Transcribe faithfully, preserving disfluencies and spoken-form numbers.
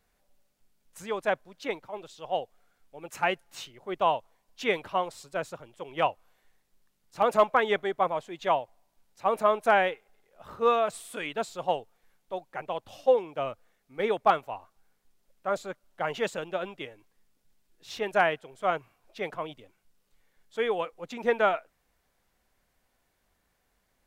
只有在不健康的时候，我们才体会到健康实在是很重要。常常半夜没办法睡觉，常常在喝水的时候都感到痛的没有办法。但是感谢神的恩典，现在总算健康一点。所以我我今天的